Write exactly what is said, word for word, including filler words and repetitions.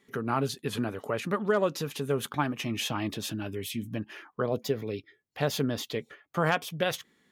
or not is, is another question. But relative to those climate change scientists and others, you've been relatively pessimistic, perhaps best